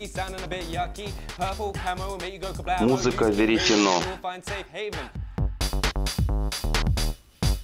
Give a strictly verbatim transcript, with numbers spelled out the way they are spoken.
Музыка веретено.